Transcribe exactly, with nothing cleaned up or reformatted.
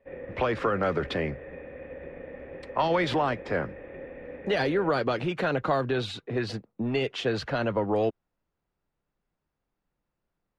play for another team. Always liked him. Yeah, you're right, Buck. He kind of carved his, his niche as kind of a role